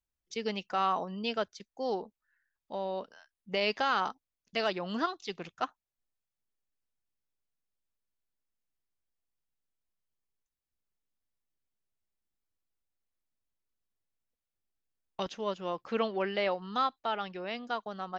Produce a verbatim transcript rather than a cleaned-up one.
찍으니까 언니가 찍고, 어, 내가, 내가 영상 찍을까? 아, 좋아, 좋아. 그럼 원래 엄마 아빠랑 여행 가거나 막